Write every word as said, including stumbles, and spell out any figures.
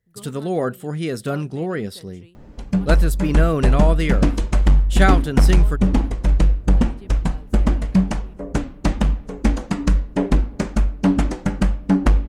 to the Lord, for he has done gloriously. Let this be known in all the earth. Shout and sing for...